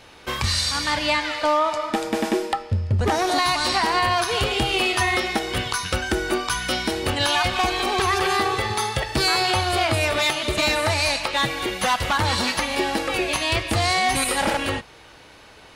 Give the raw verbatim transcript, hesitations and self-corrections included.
Marianto betelak kawinan ngelamun urang cewek-cewekan bapak ini ngerem